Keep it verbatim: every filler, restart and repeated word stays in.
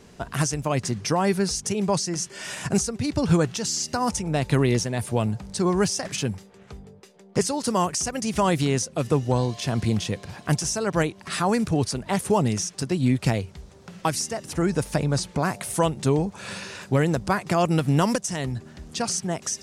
has invited drivers, team bosses, and some people who are just starting their careers in F one to a reception. It's all to mark seventy-five years of the World Championship and to celebrate how important F one is to the U K. I've stepped through the famous black front door. We're in the back garden of number ten, just next